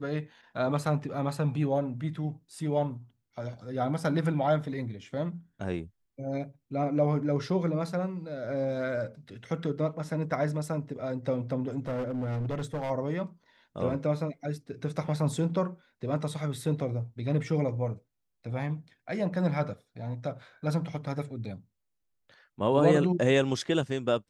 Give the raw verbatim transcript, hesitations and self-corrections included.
تبقى ايه، آه مثلا تبقى مثلا بي واحد بي اتنين سي واحد، يعني مثلا ليفل معين في الانجليش، فاهم؟ ايوه. آه، لو لو لو شغل مثلا، آه، تحط قدامك مثلا انت عايز مثلا تبقى انت انت انت مدرس لغه عربيه، تبقى اه. انت مثلا عايز ت- تفتح مثلا سنتر، تبقى انت صاحب السنتر ده بجانب شغلك برضه. انت فاهم؟ ايا كان الهدف، يعني انت لازم تحط هدف قدام. ما هو هي وبرضه هي المشكله فين بقى